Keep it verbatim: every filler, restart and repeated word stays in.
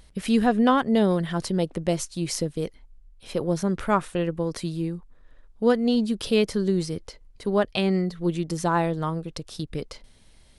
If you have not known how to make the best use of it, if it was unprofitable to you, what need you care to lose it? To what end would you desire longer to keep it?